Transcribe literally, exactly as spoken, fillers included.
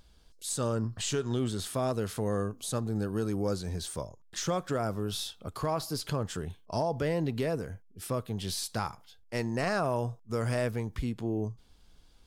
son shouldn't lose his father for something that really wasn't his fault. Truck drivers across this country all band together, fucking just stopped. And now they're having people